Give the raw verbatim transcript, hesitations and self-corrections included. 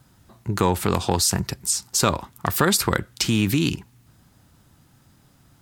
go for the whole sentence. So, our first word, T V.